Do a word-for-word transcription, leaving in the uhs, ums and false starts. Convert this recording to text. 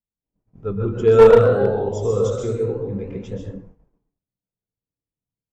The butcher also askew in the kitchen.